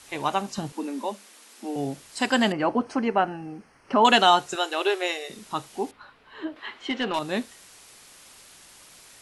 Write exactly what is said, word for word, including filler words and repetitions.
와장창 보는 거. 뭐 최근에는 여고투리반 겨울에 나왔지만 여름에 봤고 시즌 일을